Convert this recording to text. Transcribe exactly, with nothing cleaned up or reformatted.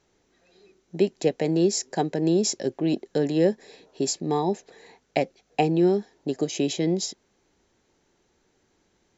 big Japanese companies agreed earlier his month at annual negotiations